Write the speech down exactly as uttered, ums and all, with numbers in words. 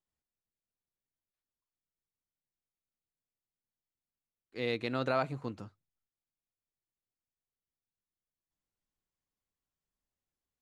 Eh, que no trabajen juntos.